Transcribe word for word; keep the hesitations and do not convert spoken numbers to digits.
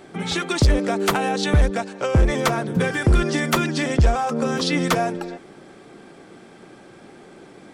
Shuku shaka, I shaka, only one. Baby, Gucci, Gucci, Joko, she done.